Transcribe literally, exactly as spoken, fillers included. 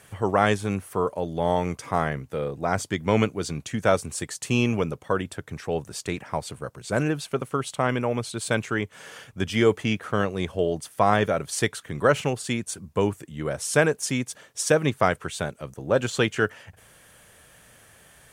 horizon for a long time. The last big moment was in two thousand sixteen when the party took control of the state House of Representatives for the first time in almost a century. The G O P currently holds five out of six congressional seats, both U S Senate seats, seventy-five percent of the legislature.